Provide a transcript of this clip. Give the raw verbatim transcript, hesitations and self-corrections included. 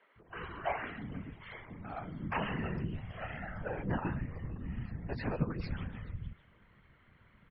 Let's have a look at you.